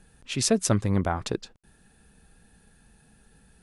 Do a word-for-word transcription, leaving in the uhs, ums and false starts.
She said something about it.